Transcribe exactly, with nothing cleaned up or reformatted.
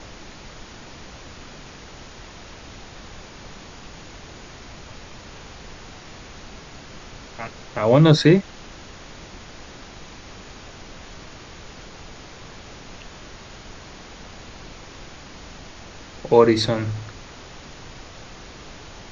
Está bueno, sí. Horizon.